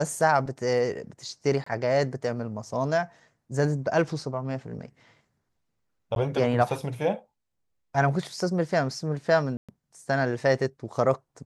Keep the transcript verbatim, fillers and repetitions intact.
بتوسع، بت... بتشتري حاجات، بتعمل مصانع، زادت ب ألف وسبعمية في المية. طب انت كنت يعني لو مستثمر فيها؟ انا ما كنتش مستثمر فيها، مستثمر فيها من السنة اللي فاتت وخرجت